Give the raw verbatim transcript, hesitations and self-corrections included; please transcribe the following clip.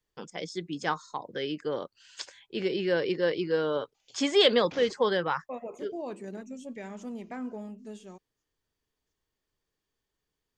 才是比较好的一个一个一个一个一个，其实也没有对错，对吧？我这个我觉得就是，比方说你办公的时候。